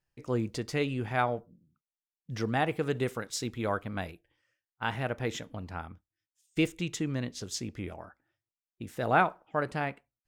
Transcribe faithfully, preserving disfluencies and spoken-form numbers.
to tell you how dramatic of a difference C P R can make. I had a patient one time, fifty-two minutes of C P R. He fell out, heart attack,